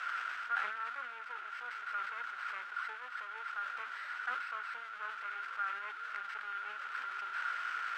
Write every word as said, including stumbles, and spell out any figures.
Another major issue cited is that the civil service has been outsourcing work that required engineering expertise.